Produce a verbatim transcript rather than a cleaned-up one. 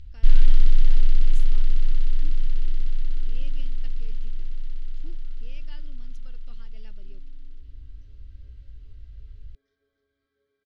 ಕರಾಳ ಅಧ್ಯಾಯಕ್ಕೆ ಸ್ವಾಗತ ಅಂತಿದ್ದೇನೆ. ಹೇಗೆ ಅಂತ ಕೇಳ್ತಿದ್ದ. ಹೂ, ಹೇಗಾದ್ರೂ ಮನ್ಸು ಬರುತ್ತೋ ಹಾಗೆಲ್ಲ ಬರೆಯೋಕೆ.